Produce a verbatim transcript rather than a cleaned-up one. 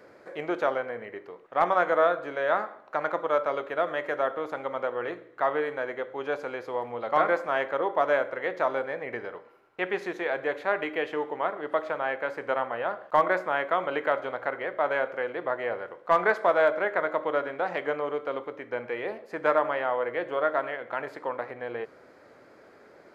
ಇಂದು ಚಾಲನೆ ನೀಡಿತು. ರಾಮನಗರ ಜಿಲ್ಲೆಯ ಕನಕಪುರ ತಾಲೂಕಿನ ಮೇಕೆದಾಟು ಸಂಗಮದ ಬಳಿ ಕಾವೇರಿ ನದಿಗೆ ಪೂಜೆ ಸಲ್ಲಿಸುವ ಮೂಲಕ ಕಾಂಗ್ರೆಸ್ ನಾಯಕರು ಪಾದಯಾತ್ರೆಗೆ ಚಾಲನೆ ನೀಡಿದರು. ಕೆಪಿಸಿಸಿ ಅಧ್ಯಕ್ಷ ಡಿಕೆ ಶಿವಕುಮಾರ್, ವಿಪಕ್ಷ ನಾಯಕ ಸಿದ್ದರಾಮಯ್ಯ, ಕಾಂಗ್ರೆಸ್ ನಾಯಕ ಮಲ್ಲಿಕಾರ್ಜುನ ಖರ್ಗೆ ಪಾದಯಾತ್ರೆಯಲ್ಲಿ ಭಾಗಿಯಾದರು. ಕಾಂಗ್ರೆಸ್ ಪಾದಯಾತ್ರೆ ಕನಕಪುರದಿಂದ ಹೆಗ್ಗನೂರು ತಲುಪುತ್ತಿದ್ದಂತೆಯೇ ಸಿದ್ದರಾಮಯ್ಯ ಅವರಿಗೆ ಜ್ವರ ಕಾಣಿಸಿಕೊಂಡ ಹಿನ್ನೆಲೆ